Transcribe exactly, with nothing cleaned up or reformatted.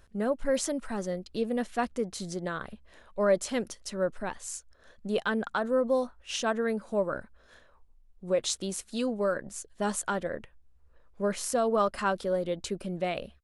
No person present even affected to deny or attempt to repress the unutterable, shuddering horror which these few words, thus uttered, were so well calculated to convey.